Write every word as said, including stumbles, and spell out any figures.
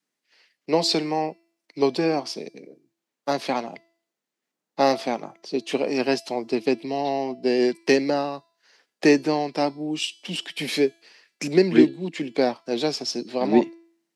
Non seulement l'odeur, c'est infernal, infernal. C'est, tu, il reste dans des vêtements, des, tes mains, tes dents, ta bouche, tout ce que tu fais. Même le Oui, goût, tu le perds. Déjà, ça, c'est vraiment oui.